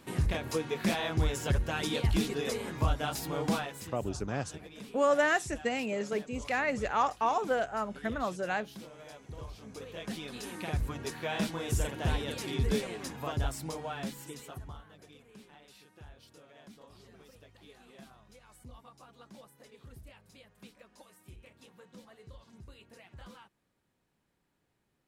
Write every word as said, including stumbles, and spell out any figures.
Как выдыхаем изо рта едкий дым, вода смывается. Probably some acid. Well, that's the thing is like these guys, all, all the um, criminals that I've. Как выдыхаем изо рта едкий дым, вода смывается с обмана. А я считаю, что рэп должен быть таким. Я снова под лакостами хрустят ветви как кости. Каким вы думали должен быть рэп? Да ладно.